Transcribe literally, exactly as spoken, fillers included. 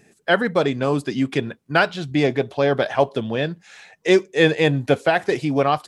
everybody knows that you can not just be a good player, but help them win. It, and, and the fact that he went off